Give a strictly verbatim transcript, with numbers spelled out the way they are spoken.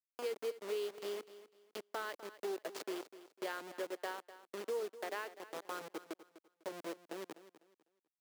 ꯋꯦꯒꯤ ꯏꯄꯥ ꯏꯄꯨ ꯑꯁꯤ ꯌꯥꯝꯗ꯭ꯔꯕꯗ ꯃꯤꯔꯣꯜ ꯇꯔꯥꯒꯤ ꯃꯃꯥꯡꯗꯗꯤ ꯈꯣꯡꯖꯣꯝ